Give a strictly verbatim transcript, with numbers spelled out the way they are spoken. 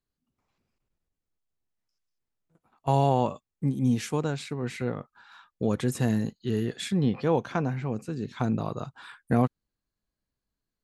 哦，你你说的是不是我之前也是你给我看的，还是我自己看到的？